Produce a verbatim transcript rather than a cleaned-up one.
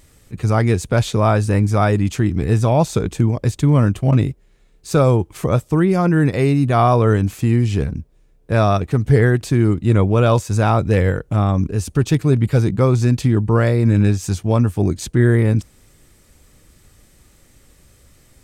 because I get specialized anxiety treatment, is also two, it's two hundred twenty. So for a three hundred eighty dollars infusion, uh, compared to, you know, what else is out there, um, it's particularly because it goes into your brain and it's this wonderful experience.